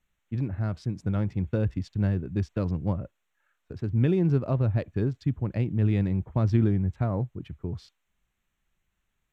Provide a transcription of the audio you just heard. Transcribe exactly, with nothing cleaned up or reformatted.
you didn't have since the nineteen thirties to know that this doesn't work. So it says millions of other hectares, two point eight million in KwaZulu-Natal, which of course